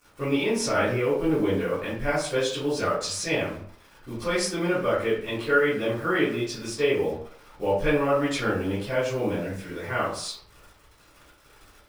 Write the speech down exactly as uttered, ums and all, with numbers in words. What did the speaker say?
From the inside, he opened a window and passed vegetables out to Sam, who placed them in a bucket and carried them hurriedly to the stable, while Penrod returned in a casual manner through the house.